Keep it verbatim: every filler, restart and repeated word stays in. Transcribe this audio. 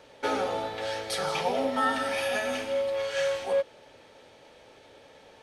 to hold my hand.